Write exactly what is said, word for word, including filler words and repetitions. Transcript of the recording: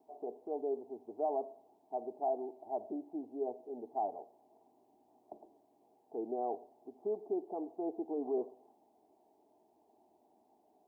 that Phil Davis has developed have the title, have B T G S in the title. Okay, now the tube kit comes basically with